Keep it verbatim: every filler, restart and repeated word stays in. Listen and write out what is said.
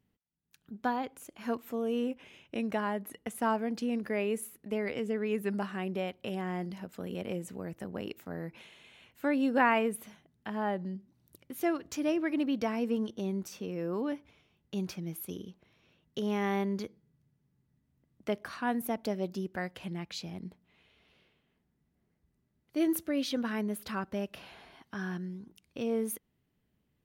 But hopefully, in God's sovereignty and grace, there is a reason behind it, and hopefully it is worth a wait for, for you guys. Um, so today we're going to be diving into intimacy and the concept of a deeper connection. The inspiration behind this topic um, is